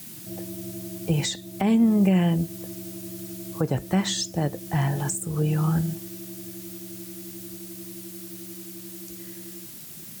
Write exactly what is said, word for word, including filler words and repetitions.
és engedd, hogy a tested ellazuljon.